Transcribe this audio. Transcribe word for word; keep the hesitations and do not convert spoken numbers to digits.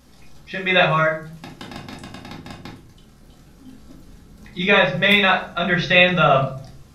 Shouldn't be that hard. You guys may not understand the